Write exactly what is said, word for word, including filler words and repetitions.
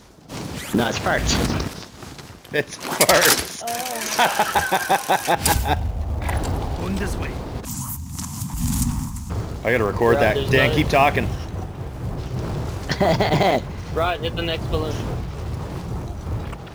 No, it's farts. It's farts. Oh. Going this way. I gotta record Rod, that. Dan, keep talking. Rod, hit the next balloon.